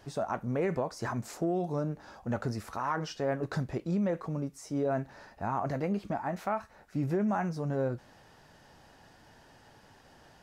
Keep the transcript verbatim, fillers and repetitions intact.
wie so eine Art Mailbox. Sie haben Foren und da können Sie Fragen stellen und können per E-Mail kommunizieren. Ja, und da denke ich mir einfach, wie will man so eine